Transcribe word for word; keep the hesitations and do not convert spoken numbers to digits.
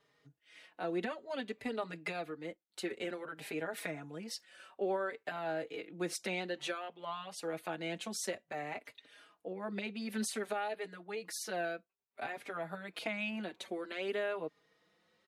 Uh, we don't want to depend on the government to in order to feed our families, or uh, withstand a job loss or a financial setback, or maybe even survive in the weeks uh, after a hurricane, a tornado, a